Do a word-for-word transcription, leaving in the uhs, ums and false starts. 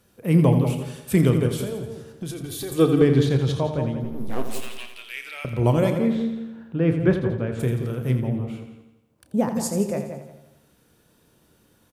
Eenbanders vind ik dat best veel. Dus het besef dat de medezeggenschap en die ja, belangrijk is, leeft best wel bij veel eenbanders. Ja, zeker.